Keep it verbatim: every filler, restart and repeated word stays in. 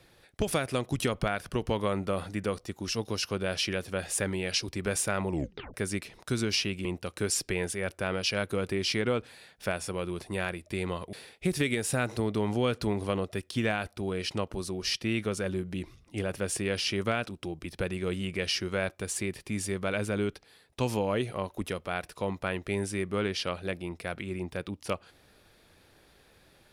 Pofátlan kutyapárt, propaganda, didaktikus okoskodás, illetve személyes úti beszámoló kezik közösségi, mint a közpénz értelmes elköltéséről, felszabadult nyári téma. Hétvégén Szentnódon voltunk, van ott egy kilátó és napozó stég, az előbbi életveszélyessé vált, utóbbit pedig a jégeső verte szét tíz évvel ezelőtt, tavaly a kutyapárt kampány pénzéből és a leginkább érintett utca